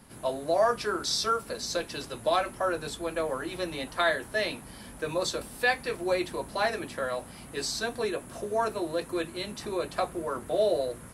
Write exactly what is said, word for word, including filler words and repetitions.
a larger surface, such as the bottom part of this window or even the entire thing, the most effective way to apply the material is simply to pour the liquid into a Tupperware bowl